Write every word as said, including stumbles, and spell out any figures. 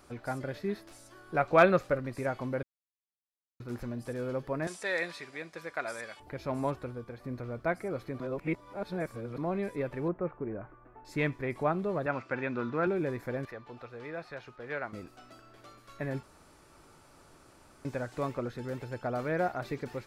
el Can Resist, la cual nos permitirá convertir del cementerio del oponente en sirvientes de calavera, que son monstruos de trescientos de ataque, doscientos de dobles, N F de demonio y atributo oscuridad, siempre y cuando vayamos perdiendo el duelo y la diferencia en puntos de vida sea superior a mil. En el interactúan con los sirvientes de calavera, así que pues